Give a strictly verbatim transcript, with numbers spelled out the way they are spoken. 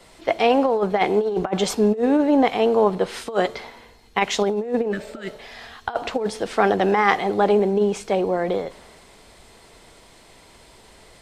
the angle of that knee by just moving the angle of the foot, actually moving the foot up towards the front of the mat and letting the knee stay where it is.